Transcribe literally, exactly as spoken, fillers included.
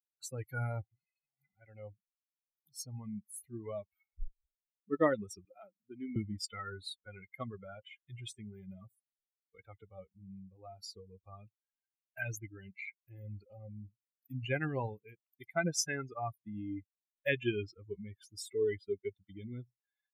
It's like, uh, I don't know, someone threw up. Regardless of that, the new movie stars Benedict Cumberbatch, interestingly enough, who I talked about in the last solo pod, as the Grinch. And um, in general, it, it kind of stands off the edges of what makes the story so good to begin with.